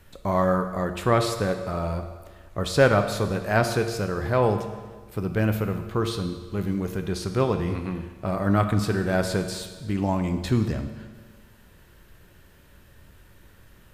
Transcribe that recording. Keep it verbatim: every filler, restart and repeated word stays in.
are, are trusts that uh, are set up so that assets that are held for the benefit of a person living with a disability mm-hmm. uh, are not considered assets belonging to them.